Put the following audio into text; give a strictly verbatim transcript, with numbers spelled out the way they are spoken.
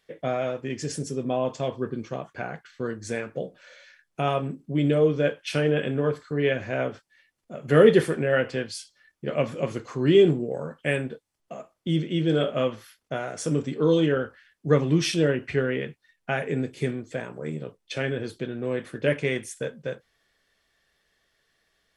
uh, the existence of the Molotov-Ribbentrop Pact, for example. Um, we know that China and North Korea have uh, very different narratives, you know, of, of the Korean War, and uh, even, even of uh, some of the earlier revolutionary period uh, in the Kim family. You know, China has been annoyed for decades that that